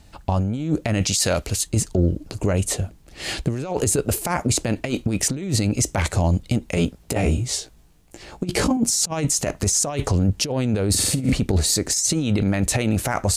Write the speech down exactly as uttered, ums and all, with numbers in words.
our new energy surplus is all the greater. The result is that the fat we spent eight weeks losing is back on in eight days. We can't sidestep this cycle and join those few people who succeed in maintaining fat loss